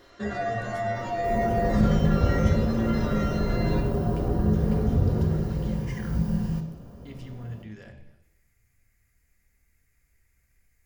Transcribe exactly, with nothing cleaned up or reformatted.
If you want to do that.